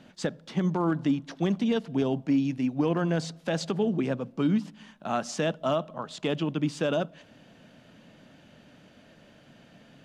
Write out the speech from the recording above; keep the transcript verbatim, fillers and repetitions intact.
September the twentieth will be the Wilderness Festival. We have a booth uh, set up or scheduled to be set up.